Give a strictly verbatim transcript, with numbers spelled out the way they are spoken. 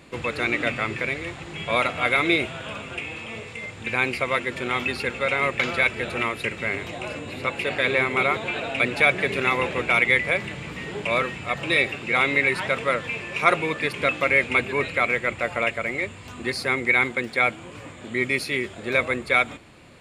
को पहुँचाने का काम करेंगे। और आगामी विधानसभा के चुनाव भी सिर पर हैं और पंचायत के चुनाव सिर पर हैं। सबसे पहले हमारा पंचायत के चुनावों को टारगेट है और अपने ग्रामीण स्तर पर हर बूथ स्तर पर एक मजबूत कार्यकर्ता खड़ा करेंगे, जिससे हम ग्राम पंचायत, बी डी सी, जिला पंचायत